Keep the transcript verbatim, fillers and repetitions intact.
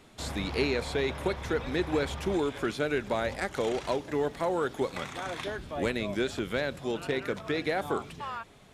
The A S A Quick Trip Midwest Tour presented by Echo Outdoor Power Equipment. Winning this event will take a big effort.